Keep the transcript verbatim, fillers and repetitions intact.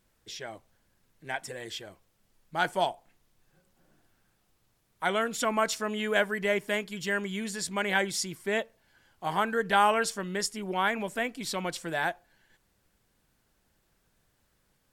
show, not today's show. My fault. I learned so much from you every day. Thank you, Jeremy. Use this money how you see fit. one hundred dollars from Misty Wine. Well, thank you so much for that.